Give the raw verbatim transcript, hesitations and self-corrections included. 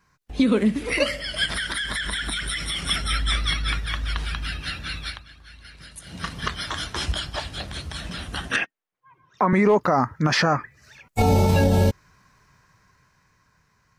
有人。अमीरों का नशा।